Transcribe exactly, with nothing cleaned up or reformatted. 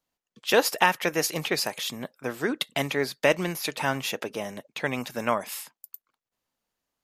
Just after this intersection, the route enters Bedminster Township again, turning to the north.